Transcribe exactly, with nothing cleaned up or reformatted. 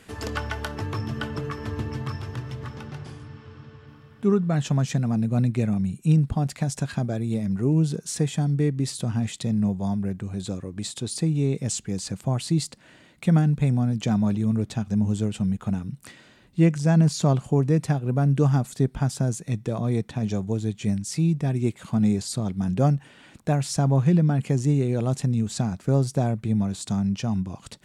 درود بر شما شنوندگان گرامی. این پادکست خبری امروز سه‌شنبه بیست و هشتم نوامبر دو هزار و بیست و سه اسپیس فارسی است که من پیمان جمالی اون رو تقدیم حضورتون میکنم. یک زن سالخورده تقریباً دو هفته پس از ادعای تجاوز جنسی در یک خانه سالمندان در سواحل مرکزی ایالات نیو ساوت ولز در بیمارستان جان باخت.